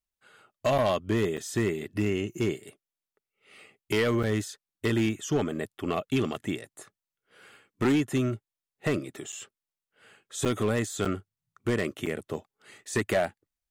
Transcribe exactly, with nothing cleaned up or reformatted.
A, B, C, D, E. Airways eli suomennettuna ilmatiet. Breathing, hengitys. Circulation, verenkierto sekä